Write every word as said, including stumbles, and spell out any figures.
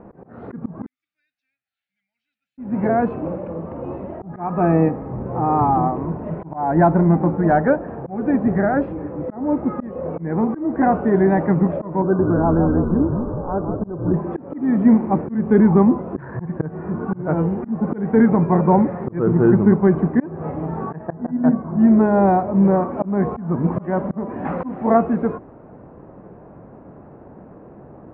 Изиграеш кога да е а, това, ядрената тояга, може да изиграеш само ако си не в демокрация или някакъв друг свободен либерален режим, а ако си на политически режим, авторитаризъм, тоталитаризъм, пардон, ето го скъсърпа и чука, или на, на анархизъм, когато корпорациите